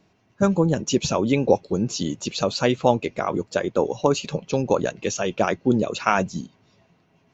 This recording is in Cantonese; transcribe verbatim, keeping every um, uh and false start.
香港人接受英國管治，接受西方嘅教育制度，開始同中國人嘅世界觀有差異